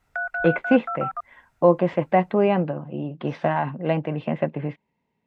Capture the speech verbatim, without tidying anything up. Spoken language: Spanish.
existe o que se está estudiando y quizás la inteligencia artificial